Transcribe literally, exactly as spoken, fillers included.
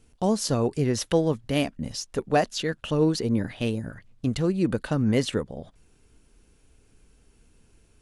Also, it is full of dampness that wets your clothes and your hair until you become miserable.